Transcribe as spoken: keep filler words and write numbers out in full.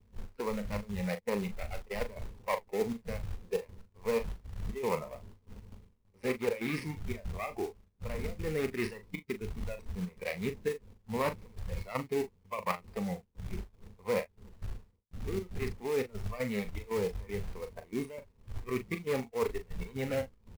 этого накануне начальника отряда полковника Д В Леонова за героизм и отвагу, проявленные при защите государственной границы младшему сержанту Бабанскому В. Было присвоено звание Героя Советского Союза с вручением ордена Ленина